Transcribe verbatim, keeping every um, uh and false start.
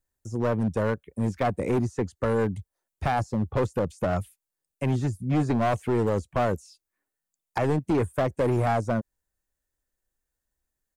eleven Dirk, and he's got the eighty-six Bird passing post-up stuff, and he's just using all three of those parts. I think the effect that he has on